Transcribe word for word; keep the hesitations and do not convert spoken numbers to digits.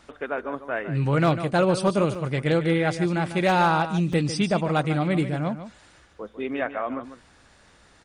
¿Qué tal? ¿Cómo estáis? Bueno, ¿qué tal vosotros? Porque creo que ha sido una gira intensita por Latinoamérica, ¿no? Pues sí, mira, acabamos